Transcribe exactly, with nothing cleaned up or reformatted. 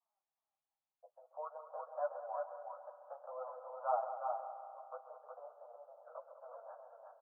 It's important that everyone, particularly the guys, who participate in the future of the internet,